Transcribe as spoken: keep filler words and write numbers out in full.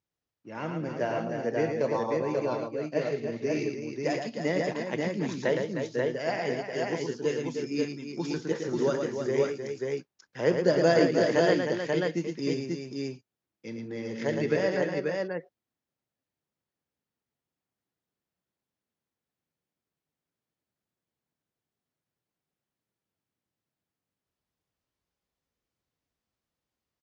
يا عم ده ده بيركب عربية آخر موديل، ده أكيد ناجح، أكيد مش تايه، مش تايه، ده قاعد بص تلاقي بص إيه، بص بتحسب الوقت إزاي، هيبدأ بقى يدخلك يدخلك حتة إيه؟ إن خلي بالك خلي بالك